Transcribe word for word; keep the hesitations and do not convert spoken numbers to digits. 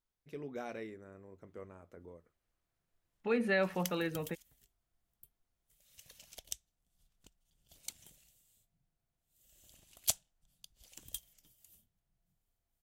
Que lugar aí na- no campeonato agora? Pois é, o Fortaleza ontem.